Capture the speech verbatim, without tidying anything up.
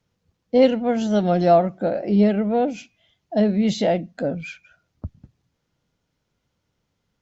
Herbes de Mallorca i herbes eivissenques.